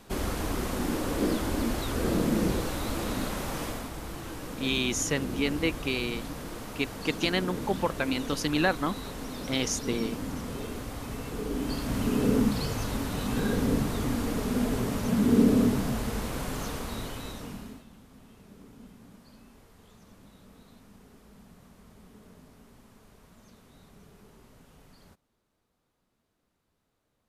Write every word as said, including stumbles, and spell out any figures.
Y se entiende que, que, que tienen un comportamiento similar, ¿no? Este...